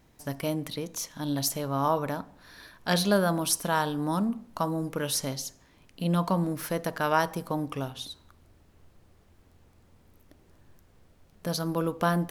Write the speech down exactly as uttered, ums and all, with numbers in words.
de Kentridge, en la seva obra, és la de mostrar el món com un procés i no com un fet acabat i conclòs. Desenvolupant